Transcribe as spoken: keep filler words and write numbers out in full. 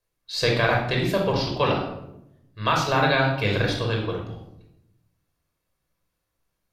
Se caracteriza por su cola, más larga que el resto del cuerpo.